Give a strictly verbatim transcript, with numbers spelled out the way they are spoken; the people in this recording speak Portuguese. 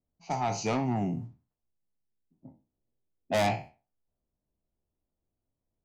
essa razão não... É...